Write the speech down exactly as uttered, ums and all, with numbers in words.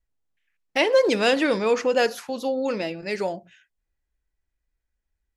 哎，那你们就有没有说在出租屋里面有那种